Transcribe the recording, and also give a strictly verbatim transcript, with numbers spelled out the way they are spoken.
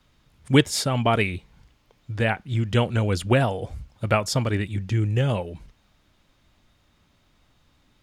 with somebody that you don't know as well about somebody that you do know,